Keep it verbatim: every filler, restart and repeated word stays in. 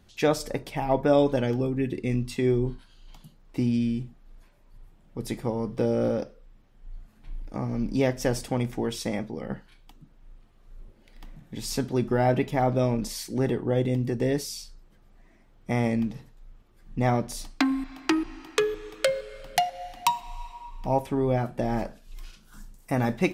just a cowbell that I loaded into the, what's it called, the um, E X S twenty-four sampler. I just simply grabbed a cowbell and slid it right into this, and now it's all throughout that. And I picked